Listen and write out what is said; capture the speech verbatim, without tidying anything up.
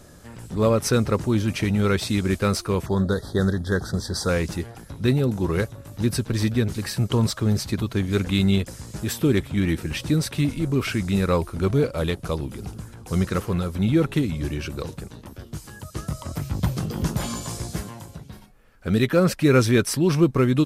Глава Центра по изучению России британского фонда Henry Jackson Society Дэниел Гуре, вице-президент Лексингтонского института в Виргинии, историк Юрий Фельштинский и бывший генерал ка гэ бэ Олег Калугин. У микрофона в Нью-Йорке Юрий Жигалкин. Американские разведслужбы проведут